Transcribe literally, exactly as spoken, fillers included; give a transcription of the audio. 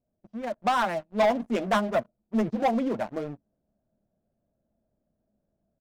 เฮียบ้าไงร้องเสียงดังแบบหนึ่งชั่วโมงไม่หยุดอ่ะมึง